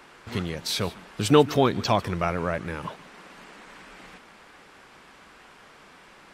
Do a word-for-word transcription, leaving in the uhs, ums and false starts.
yet, so there's no point in talking about it right now.